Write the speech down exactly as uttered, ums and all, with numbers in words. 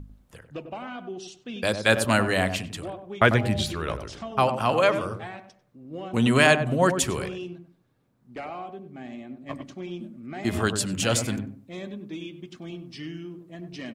The Bible speaks. That, that's my reaction to it. I think he just threw it out there. How, however, when you add more to it, God and man, and between man you've heard some Justin and indeed between Jew and Gentile.